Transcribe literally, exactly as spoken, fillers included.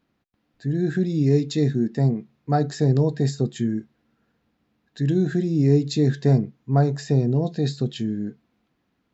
トゥルーフリー エイチエフテン マイク性能テスト中。トゥルーフリー エイチエフテン マイク性能テスト中。